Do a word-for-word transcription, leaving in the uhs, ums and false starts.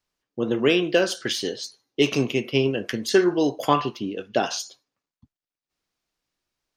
When the rain does persist, it can contain a considerable quantity of dust.